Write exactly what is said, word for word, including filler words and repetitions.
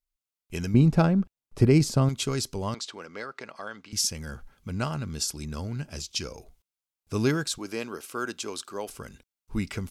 In the meantime, today's song choice belongs to an American R and B singer mononymously known as Joe. The lyrics within refer to Joe's girlfriend, who he confirmed